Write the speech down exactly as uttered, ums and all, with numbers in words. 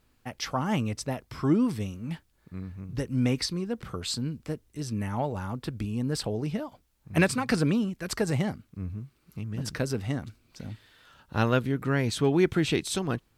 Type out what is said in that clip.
at trying. It's that proving mm-hmm. that makes me the person that is now allowed to be in this holy hill. Mm-hmm. And that's not because of me. That's because of him. Mm-hmm. Amen. It's because of him. So I love your grace. Well, we appreciate so much